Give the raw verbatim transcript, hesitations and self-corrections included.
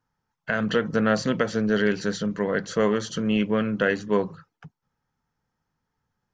Amtrak, the national passenger rail system, provides service to Nybern-Duisburg.